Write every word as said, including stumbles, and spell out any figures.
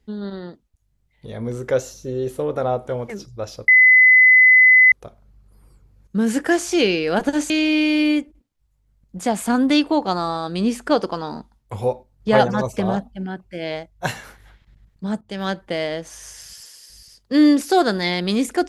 うん。いや、難しそうだなって思ってちょっと出しちゃった。難しい。私、じゃあさんでいこうかな。ミニスカートかな。お、フいや、ァイナルア待って待ンサって待って。待って待って。すうん、そうだね。ミニスカート